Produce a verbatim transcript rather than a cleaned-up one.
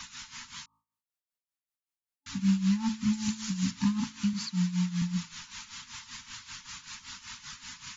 Приятный тебя измены.